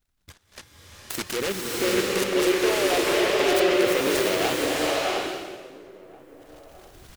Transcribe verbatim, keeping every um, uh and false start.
Si quieres,